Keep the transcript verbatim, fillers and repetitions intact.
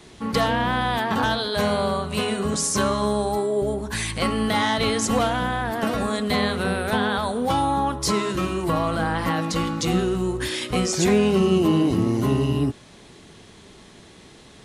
And I, I love you so, and that is why whenever I want to, all I have to do is dream.